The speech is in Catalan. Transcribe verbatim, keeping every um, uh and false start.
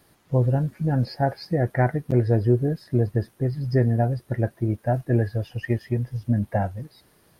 Podran finançar-se a càrrec de les ajudes les despeses generades per l'activitat de les associacions esmentades.